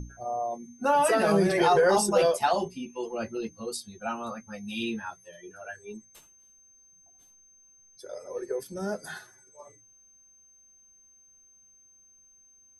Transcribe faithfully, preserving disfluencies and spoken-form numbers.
Um, no, I know. I mean, I'll, I'll like tell people who are like really close to me, but I don't want like my name out there. You know what I mean? So I don't know where to go from that.